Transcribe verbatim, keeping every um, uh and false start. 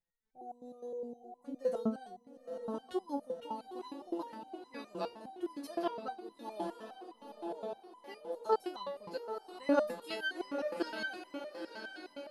어 근데 나는 고통은 고통이고 행복은 행복이야. 나는 고통이 찾아온다고 더 어 행복하진 않거든. 내가 느끼는 행복들은